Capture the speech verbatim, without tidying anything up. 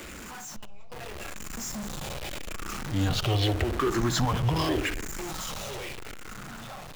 Я сказал, показывай свою грудь.